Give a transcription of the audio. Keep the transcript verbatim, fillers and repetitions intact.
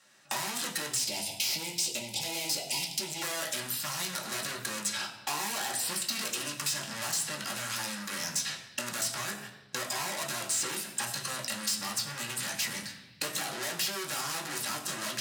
All the good stuff, shakes and pillows, Activewear, and fine leather goods, all at fifty to eighty percent less than other high-end brands. And the best part? They're all about safe, ethical, and responsible manufacturing. Get that luxury vibe without the luxury.